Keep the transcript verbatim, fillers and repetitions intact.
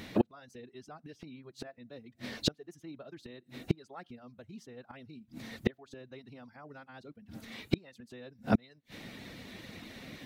What the line said, is not this he which sat and begged? Some said, this is he, but others said, he is like him. But he said, I am he. Therefore said they unto him, how were thine eyes opened? He answered and said, a man